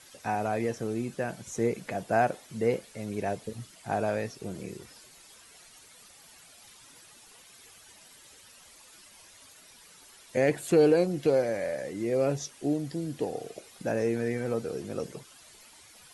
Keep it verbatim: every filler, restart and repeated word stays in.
Arabia Saudita, C, Qatar, D, Emiratos Árabes Unidos. Excelente, llevas un punto. Dale, dime, dime el otro, dime el otro.